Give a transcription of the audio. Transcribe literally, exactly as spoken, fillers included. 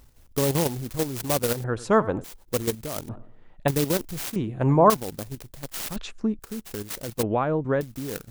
Going home, he told his mother and her servants what he had done, and they went to see and marveled that he could catch such fleet creatures as the wild red deer.